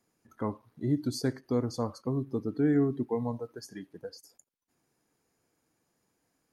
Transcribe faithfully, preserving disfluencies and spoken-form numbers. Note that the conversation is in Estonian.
Ka ehitussektor saaks kasutada tööjõudu kolmandatest riikidest.